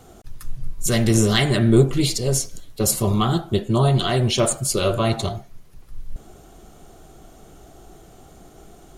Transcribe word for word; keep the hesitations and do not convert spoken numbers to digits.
Sein Design ermöglicht es, das Format mit neuen Eigenschaften zu erweitern.